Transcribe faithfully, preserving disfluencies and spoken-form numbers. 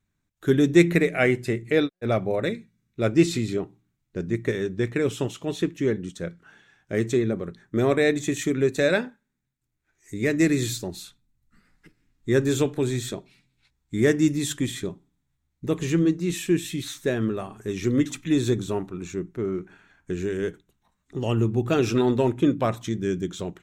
que le décret a été élaboré, la décision, le décret, décret au sens conceptuel du terme, a été élaboré. Mais en réalité, sur le terrain, il y a des résistances, il y a des oppositions, il y a des discussions. Donc je me dis, ce système-là, et je multiplie les exemples, je peux, je, dans le bouquin, je n'en donne qu'une partie de, d'exemples.